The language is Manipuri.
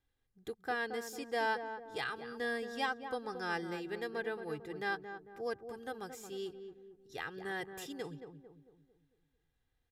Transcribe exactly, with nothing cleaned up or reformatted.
ꯗꯨꯀꯥꯟ ꯑꯁꯤꯗ ꯌꯥꯝꯅ ꯌꯥꯛꯄ ꯃꯉꯥꯜ ꯂꯩꯕꯅ ꯃꯔꯝ ꯑꯣꯏꯗꯨꯅ ꯄꯣꯠ ꯄꯨꯝꯅꯃꯛꯁꯤ ꯌꯥꯝꯅ ꯊꯤꯅ ꯎꯏ꯫